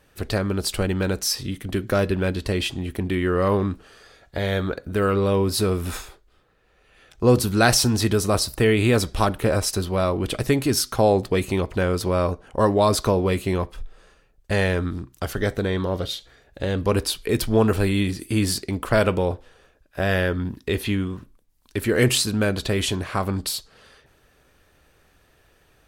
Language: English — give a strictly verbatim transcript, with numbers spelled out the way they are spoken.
for ten minutes, twenty minutes. You can do guided meditation. You can do your own. Um, there are loads of loads of lessons. He does lots of theory. He has a podcast as well, which I think is called Waking Up now as well, or it was called Waking Up. Um, I forget the name of it. Um, but it's it's wonderful. He's he's incredible. Um, if you if you're interested in meditation, haven't